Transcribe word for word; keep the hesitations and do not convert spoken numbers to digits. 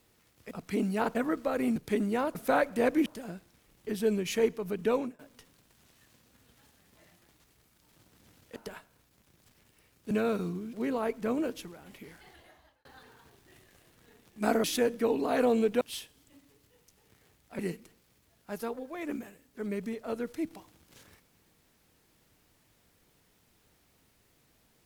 a piñata. Everybody in the piñata. In fact, Debbie's is in the shape of a donut. It, uh, no, we like donuts around here. Matter of said, go light on the donuts. I did. I thought, well, wait a minute. There may be other people.